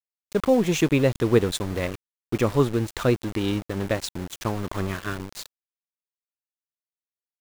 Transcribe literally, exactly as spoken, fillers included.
The portrait should be left a widow someday, with your husband's title deeds and investments thrown upon your hands.